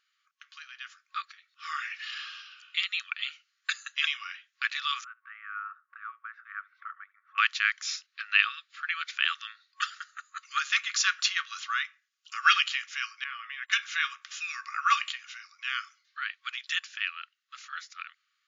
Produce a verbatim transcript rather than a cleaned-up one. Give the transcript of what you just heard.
completely different. Okay. All right. Anyway. Anyway. I do love that they, uh, they all basically have to start making flight checks, and they all pretty much failed them. Well, I think except Teoblith, right? I really can't fail it now. I mean, I couldn't fail it before, but I really can't fail it now. Right, but he did fail it the first time.